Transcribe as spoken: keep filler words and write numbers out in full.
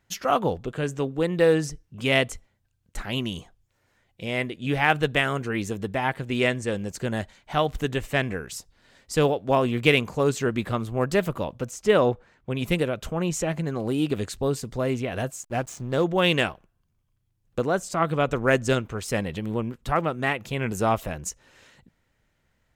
struggle because the windows get tiny. And you have the boundaries of the back of the end zone that's going to help the defenders. So while you're getting closer, it becomes more difficult. But still, when you think about twenty-second in the league of explosive plays, yeah, that's that's no bueno. But let's talk about the red zone percentage. I mean, when we're talking about Matt Canada's offense,